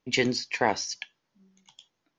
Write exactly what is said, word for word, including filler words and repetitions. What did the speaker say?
Regions Trust.